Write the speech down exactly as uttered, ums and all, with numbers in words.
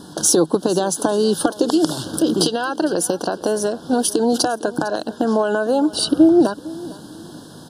se ocupe de asta e foarte bine. Cineva trebuie să-i trateze. Nu știm niciodată care ne îmbolnăvim și da.